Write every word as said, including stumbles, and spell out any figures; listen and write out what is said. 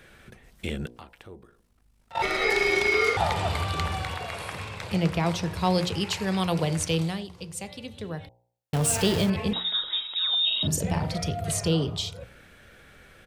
in October. In a Goucher College atrium on a Wednesday night, Executive Director Neil Staton is about to take the stage.